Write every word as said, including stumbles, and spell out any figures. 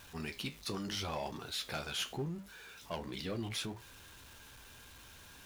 Un equip d'onze homes, cadascun el millor en el seu